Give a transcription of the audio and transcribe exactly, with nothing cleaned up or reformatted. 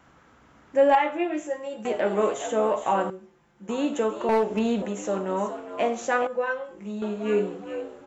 The library recently did a roadshow on Djoko Wibisono and Shangguan Liuyun.